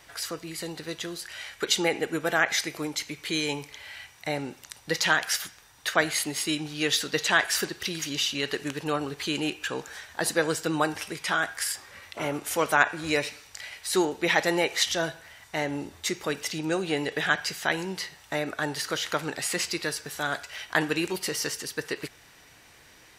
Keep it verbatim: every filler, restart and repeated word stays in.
for these individuals, which meant that we were actually going to be paying um, the tax twice in the same year, so the tax for the previous year that we would normally pay in April, as well as the monthly tax um, for that year. So we had an extra um, two point three million that we had to find, um, and the Scottish Government assisted us with that, and were able to assist us with it.